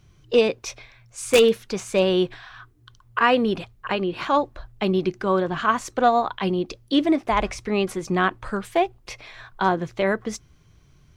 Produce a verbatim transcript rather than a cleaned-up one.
it safe to say, I need I need help, I need to go to the hospital, I need to, even if that experience is not perfect, uh, the therapist